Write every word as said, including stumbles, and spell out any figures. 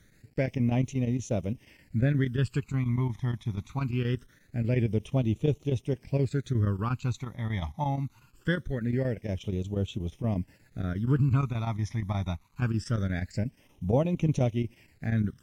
back in nineteen eighty-seven. Then redistricting moved her to the twenty-eighth and later the twenty-fifth district, closer to her Rochester area home. Fairport, New York, actually, is where she was from. Uh, you wouldn't know that, obviously, by the heavy Southern accent. Born in Kentucky, and